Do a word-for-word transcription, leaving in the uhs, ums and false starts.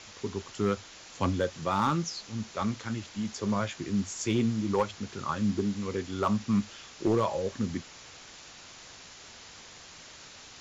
Produkte von L E D Vance und dann kann ich die zum Beispiel in Szenen, die Leuchtmittel einbinden oder die Lampen oder auch eine